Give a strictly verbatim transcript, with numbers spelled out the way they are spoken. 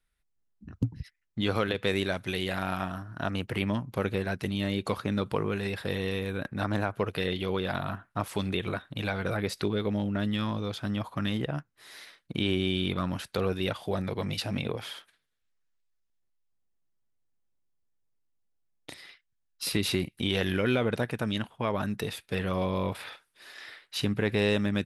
Yo le pedí la Play a, a mi primo porque la tenía ahí cogiendo polvo y le dije, dámela porque yo voy a, a fundirla. Y la verdad que estuve como un año o dos años con ella y vamos, todos los días jugando con mis amigos. Sí, sí. Y el LOL la verdad que también jugaba antes, pero uf, siempre que me